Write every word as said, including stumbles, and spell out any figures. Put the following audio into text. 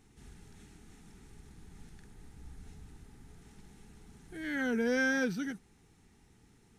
There it is. Look at